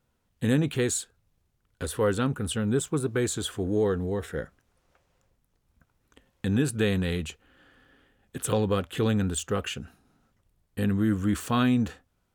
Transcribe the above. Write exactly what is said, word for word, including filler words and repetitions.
In any case, as far as I'm concerned, this was the basis for war and warfare. In this day and age, it's all about killing and destruction. And we've refined